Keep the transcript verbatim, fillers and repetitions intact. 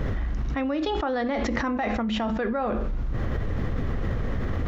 I'm waiting for Lynette to come back from Shelford Road.